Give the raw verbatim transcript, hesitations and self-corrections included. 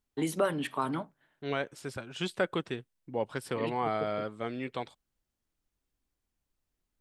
Lisbonne, je crois, non? Ouais, c'est ça, juste à côté. Bon, après, c'est Juste vraiment à à côté. vingt minutes en train.